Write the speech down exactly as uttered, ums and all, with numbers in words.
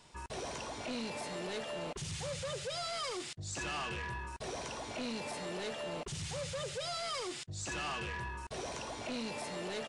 It's liquid. Solid. It's liquid. Solid. It's liquid.